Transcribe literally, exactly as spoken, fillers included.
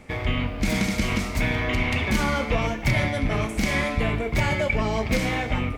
I walked in the mall, stand over by the wall where I